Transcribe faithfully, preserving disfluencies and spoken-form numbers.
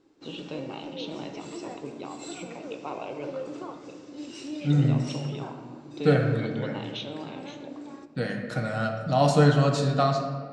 就是对男生来讲比较不一样的，就是感觉爸爸的认可会是比较重要，对于很多男生来说。对，可能，然后所以说，其实当时